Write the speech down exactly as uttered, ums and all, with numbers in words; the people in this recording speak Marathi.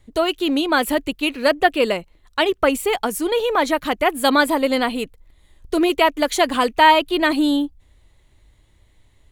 सांगतोय की मी माझं तिकीट रद्द केलंय आणि पैसे अजूनही माझ्या खात्यात जमा झालेले नाहीत. तुम्ही त्यात लक्ष घालताय की नाही?